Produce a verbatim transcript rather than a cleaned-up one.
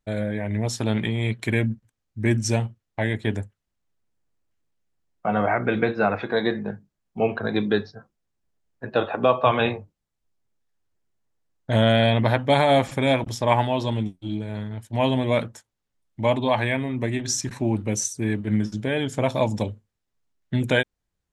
آه يعني مثلا ايه، كريب، بيتزا، حاجة كده. انا بحب البيتزا على فكرة جدا. ممكن اجيب بيتزا. انت بتحبها بطعم ايه؟ آه انا بحبها فراخ بصراحة، معظم ال- في معظم الوقت. برضو احيانا بجيب السي فود، بس بالنسبة لي الفراخ افضل. انت إيه؟